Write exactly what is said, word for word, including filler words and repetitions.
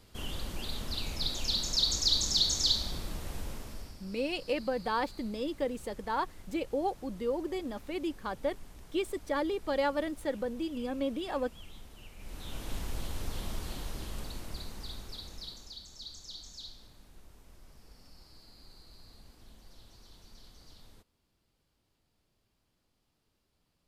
में एह् बर्दाश्त नेईं करी सकदा जे ओह् उद्योग दे नफे दी खातर किस चाल्ली पर्यावरण सरबंधी नियमें दी अव